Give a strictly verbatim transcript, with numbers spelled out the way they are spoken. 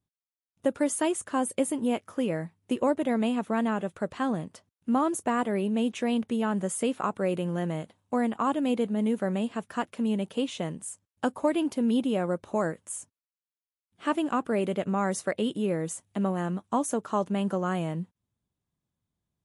The precise cause isn't yet clear. The orbiter may have run out of propellant, Mom's battery may drained beyond the safe operating limit, or an automated maneuver may have cut communications, according to media reports. Having operated at Mars for eight years, M O M, also called Mangalyaan,